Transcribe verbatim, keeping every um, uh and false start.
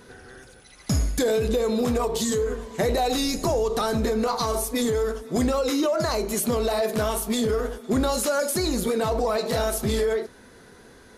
Tell them we no care. Head a leak out and them no have spear. We no Leonidas, no life, no smear. We no Xerxes, we no boy can't spear.